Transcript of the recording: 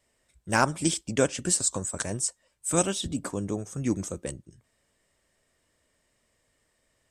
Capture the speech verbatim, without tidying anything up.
Namentlich die Deutsche Bischofskonferenz förderte die Gründung von Jugendverbänden.